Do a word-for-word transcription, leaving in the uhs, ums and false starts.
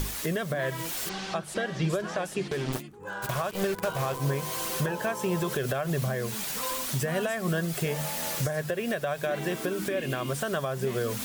इन बैदि अक्सर जीवन साखी फिल्म भाग मिल्खा भाग में मिल्खा सिंह जो किरदारु निभायो, जंहिं लाइ हुननि खे बहितरीन अदाकार जे फिल्म फेयर इनाम सां नवाज़ियो वियो।